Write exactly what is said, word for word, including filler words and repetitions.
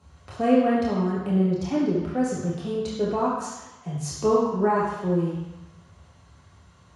Play went on, and an attendant presently came to the box and spoke wrathfully.